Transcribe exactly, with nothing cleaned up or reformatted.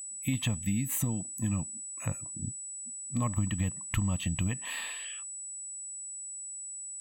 each of these. So, you know, uh, not going to get too much into it.